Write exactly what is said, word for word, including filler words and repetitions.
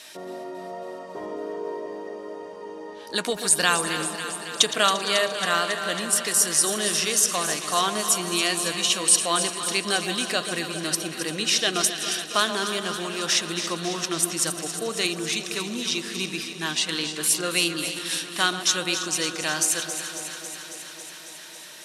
Lepo pozdravljeni. Čeprav je prave planinske sezone že skoraj konec in je za višje vzpone potrebna velika previdnost in premišljenost, pa nam je na voljo še veliko možnosti za pohode in užitke v nižjih hribih naše lepe Slovenije. Tam človeku zaigra srce.